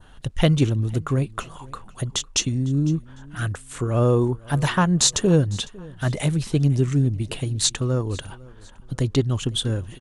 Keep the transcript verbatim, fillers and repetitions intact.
The pendulum of the great clock went to and fro, and the hands turned, and everything in the room became still older, but they did not observe it.